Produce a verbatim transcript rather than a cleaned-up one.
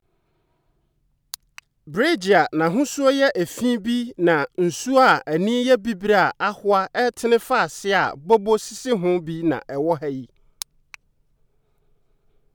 Bridge a n'ahosuo yɛ efi bi na nsuo a ani yɛ bibire a ahoa ɛtene fa ase a bobo sisi ho bi na ɛwɔ ha yi.